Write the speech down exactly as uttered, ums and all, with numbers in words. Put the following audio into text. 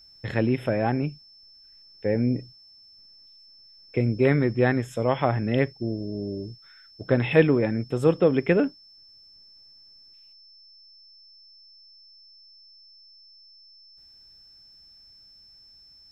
خليفة يعني. فاهمني. كان جامد يعني الصراحة هناك و... وكان حلو يعني. انت زرته قبل كده؟